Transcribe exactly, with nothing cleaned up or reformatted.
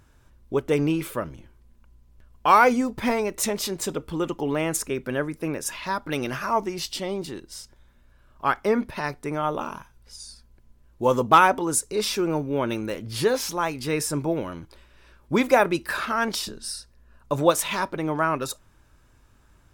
what they need from you? Are you paying attention to the political landscape and everything that's happening and how these changes are impacting our lives? Well, the Bible is issuing a warning that just like Jason Bourne, we've got to be conscious of what's happening around us.